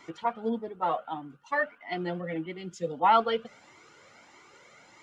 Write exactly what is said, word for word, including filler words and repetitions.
to talk a little bit about um, the park, and then we're going to get into the wildlife